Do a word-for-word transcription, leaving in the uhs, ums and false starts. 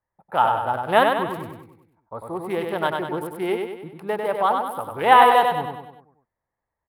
काळजांतल्यान खोशी. असोसिएशनाचे बसकेक इतल्या तेंपान सगळे आयल्यात म्हूण.